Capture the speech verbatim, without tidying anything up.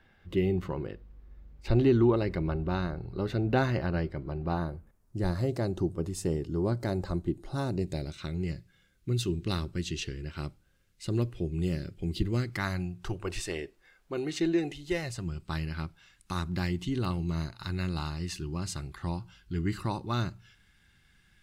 gain from it ฉันเรียนรู้อะไรกับมันบ้างแล้วฉันได้อะไรกับมันบ้างอย่าให้การถูกปฏิเสธหรือว่าการทำผิดพลาดในแต่ละครั้งเนี่ยมันสูญเปล่าไปเฉยๆนะครับสำหรับผมเนี่ยผมคิดว่าการถูกปฏิเสธมันไม่ใช่เรื่องที่แย่เสมอไปนะครับตราบใดที่เรามา analyze หรือว่าสังเคราะห์หรือวิเคราะห์ว่า